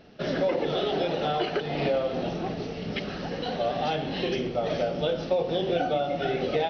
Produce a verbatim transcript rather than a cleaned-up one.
Let's talk a little bit about the, um, uh, I'm kidding about that. Let's talk a little bit about the gap.